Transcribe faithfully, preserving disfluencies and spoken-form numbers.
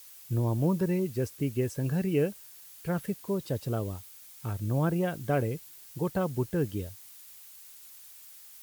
ᱱᱚᱣᱟ ᱢᱩᱫᱽᱨᱮ ᱡᱟᱹᱥᱛᱤ ᱜᱮ ᱥᱟᱸᱜᱷᱟᱨᱤᱭᱟᱹ ᱴᱨᱟᱯᱷᱤᱠ ᱠᱚ ᱪᱟᱪᱞᱟᱣᱼᱟ ᱟᱨ ᱱᱚᱣᱟ ᱨᱮᱭᱟᱜ ᱫᱟᱲᱮ ᱜᱚᱴᱟᱵᱩᱴᱟᱹ ᱜᱮᱭᱟ ᱾